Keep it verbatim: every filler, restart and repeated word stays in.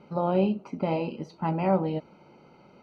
Lloyd today is primarily